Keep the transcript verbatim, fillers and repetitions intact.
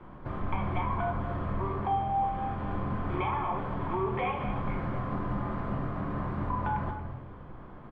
And now, Group Now, Group A.